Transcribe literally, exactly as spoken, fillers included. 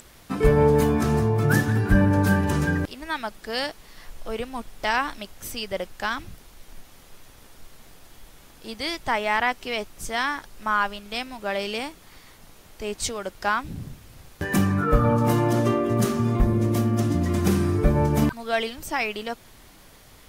ഇനി നമുക്ക് ഒരു മുട്ട മിക്സ് ചെയ്തെടുക്കാം. ഇത് തയ്യാറാക്കി വെച്ച മാവിൻ്റെ മുകളിൽ തേച്ച് കൊടുക്കാം. മുകളിലും സൈഡിലും